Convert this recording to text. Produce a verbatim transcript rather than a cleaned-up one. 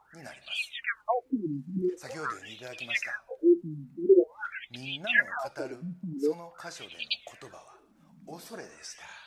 になります。先ほど言っていただきました。みんなの語るその箇所での言葉は恐れでした。